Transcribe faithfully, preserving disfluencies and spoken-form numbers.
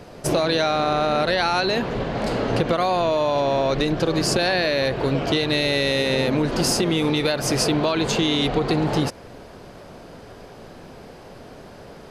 Storia reale che però dentro di sé contiene moltissimi universi simbolici potentissimi.